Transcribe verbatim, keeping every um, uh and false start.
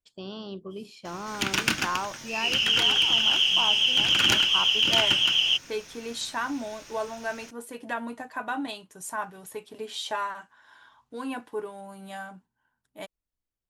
tempo, lixando e tal. E aí não, mais fácil, né? Mais rápido. É, tem que lixar muito. O alongamento você tem que dar muito acabamento, sabe? Você tem que lixar unha por unha.